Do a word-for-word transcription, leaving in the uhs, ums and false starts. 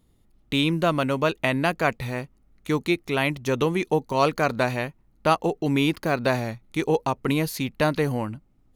Team ਦਾ ਮਨੋਬਲ ਇੰਨਾ ਘੱਟ ਹੈ ਕਿਉਂਕਿ ਕਲਾਇੰਟ ਜਦੋਂ ਵੀ ਉਹ ਕਾਲ ਕਰਦਾ ਹੈ ਤਾਂ ਉਹ ਉਮੀਦ ਕਰਦਾ ਹੈ ਕਿ ਉਹ ਆਪਣੀਆਂ ਸੀਟਾਂ 'ਤੇ ਹੋਣ।